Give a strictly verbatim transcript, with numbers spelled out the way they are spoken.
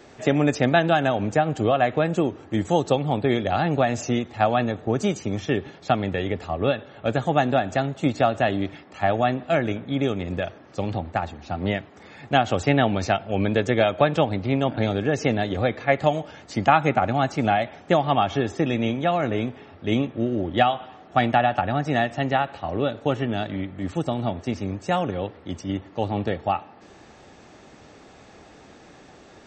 节目的前半段呢，我们将主要来关注吕副总统对于两岸关系、台湾的国际情势上面的一个讨论，而在后半段将聚焦在于台湾二零一六年的总统大选上面。那首先呢，我们想我们的这个观众和听众朋友的热线呢也会开通，请大家可以打电话进来，电话号码是四零零幺二零零五五幺，欢迎大家打电话进来参加讨论，或是呢与吕副总统进行交流以及沟通对话。